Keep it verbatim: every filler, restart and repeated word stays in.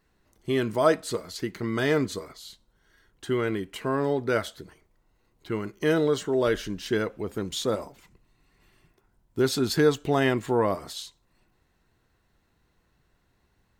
He invites us, he commands us to an eternal destiny, to an endless relationship with himself. This is his plan for us.